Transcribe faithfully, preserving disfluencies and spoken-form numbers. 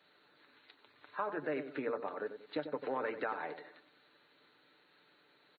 How did they feel about it just before they died?